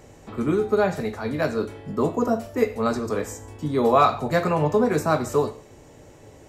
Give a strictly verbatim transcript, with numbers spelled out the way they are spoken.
グループ会社に限らず、どこだって同じことです。企業は顧客の求めるサービスを